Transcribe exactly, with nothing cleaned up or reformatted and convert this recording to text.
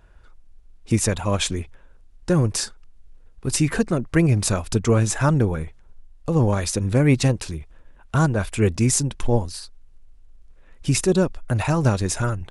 He said harshly, "Don't." But he could not bring himself to draw his hand away, otherwise than very gently, and after a decent pause. He stood up and held out his hand.